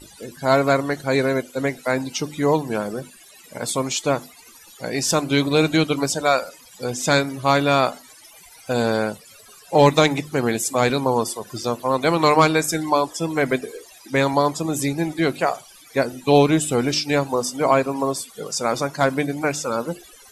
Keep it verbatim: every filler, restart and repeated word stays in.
e, karar vermek, hayır evet demek bence çok iyi olmuyor abi. Yani sonuçta yani insan duyguları diyordur mesela e, sen hala e, oradan gitmemelisin, ayrılmamalısın o kızdan falan diyor ama normalde senin mantığın ve benim mantığının zihnin diyor ki ya doğruyu söyle, şunu yapmalısın diyor, ayrılmalısın diyor. Mesela sen kalbini dinlersen abi